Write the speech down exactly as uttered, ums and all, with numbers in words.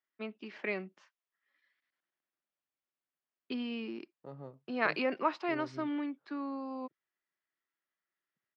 muito diferente. E, Aham. yeah, Pois, e eu lá está, eu não sou imagino. muito